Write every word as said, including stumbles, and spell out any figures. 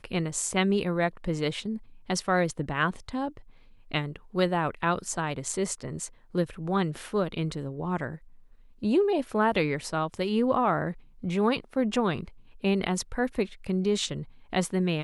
in a semi-erect position as far as the bathtub, and without outside assistance lift one foot into the water, you may flatter yourself that you are, joint for joint, in as perfect condition as the man